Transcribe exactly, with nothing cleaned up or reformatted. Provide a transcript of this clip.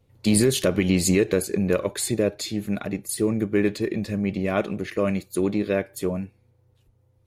Dieses stabilisiert das in der oxidativen Addition gebildete Intermediat und beschleunigt so die Reaktion.